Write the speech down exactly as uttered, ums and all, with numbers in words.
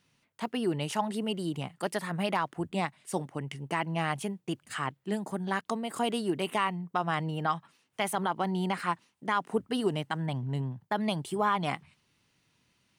ถ้าไปอยู่ในช่องที่ไม่ดีเนี่ยก็จะทำให้ดาวพุธเนี่ยส่งผลถึงการงานเช่นติดขัดเรื่องคนรักก็ไม่ค่อยได้อยู่ด้วยกันประมาณนี้เนาะแต่สำหรับวันนี้นะคะดาวพุธไปอยู่ในตำแหน่งหนึ่งตำแหน่งที่ว่าเนี่ย